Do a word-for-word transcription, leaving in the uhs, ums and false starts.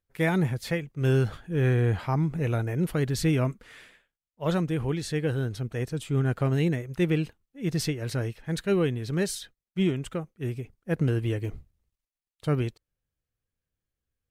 gerne have talt med øh, ham eller en anden fra E D C om, også om det hul i sikkerheden, som datatyvene er kommet ind af. Men det vil E D C altså ikke. Han skriver i en sms, vi ønsker ikke at medvirke. Så vidt.